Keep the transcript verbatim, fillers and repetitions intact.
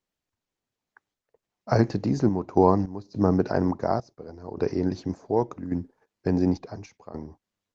Alte Dieselmotoren musste man mit einem Gasbrenner oder ähnlichem vorglühen, wenn sie nicht ansprangen.